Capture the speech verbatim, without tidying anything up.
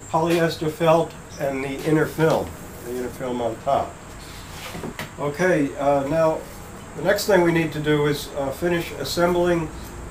polyester felt and the inner film, the inner film on top. Okay, uh, now the next thing we need to do is uh, finish assembling